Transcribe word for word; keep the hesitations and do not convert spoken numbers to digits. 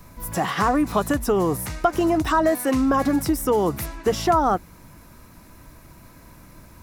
to Harry Potter tours, Buckingham Palace and Madame Tussauds, the Shard,